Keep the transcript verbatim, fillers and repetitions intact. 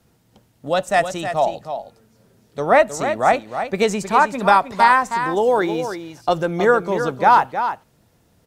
What's that What's sea that called? Sea called? The Red, the Sea, Red right? sea, right? Because he's, because talking, he's talking about, about past, past glories, glories of the miracles of, the miracles of God. God.